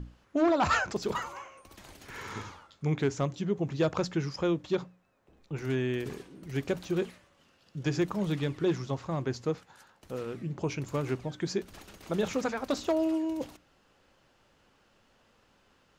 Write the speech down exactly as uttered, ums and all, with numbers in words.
Oh là là, attention. Donc c'est un petit peu compliqué. Après, ce que je vous ferai au pire, je vais, je vais capturer des séquences de gameplay. Je vous en ferai un best-of euh, une prochaine fois. Je pense que c'est la meilleure chose à faire. Attention.